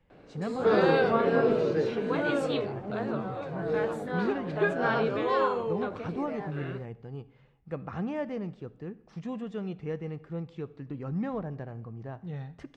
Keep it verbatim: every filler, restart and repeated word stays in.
지난번에 When is he? Oh, that's not, that's not even. 너무 okay. 과도하게 공유되냐 했더니, 그러니까 망해야 되는 기업들, 구조조정이 돼야 되는 그런 기업들도 연명을 한다라는 겁니다. 예. 특히